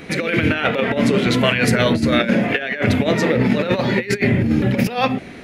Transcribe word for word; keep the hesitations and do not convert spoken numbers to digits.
Got him in that, but Bonza was just funny as hell, so yeah, I gave it to Bonza, but whatever, easy. What's up?